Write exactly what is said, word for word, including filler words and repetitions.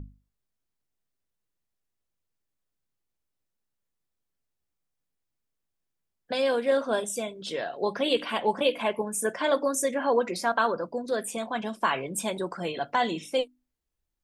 没有任何限制，我可以开，我可以开公司，开了公司之后，我只需要把我的工作签换成法人签就可以了，办理费